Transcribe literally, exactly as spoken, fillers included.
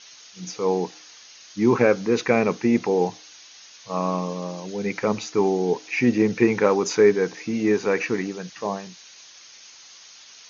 And so you have this kind of people. Uh, when it comes to Xi Jinping, I would say that he is actually even trying